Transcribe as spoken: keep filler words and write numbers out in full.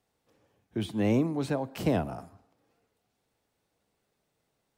whose name was Elkanah.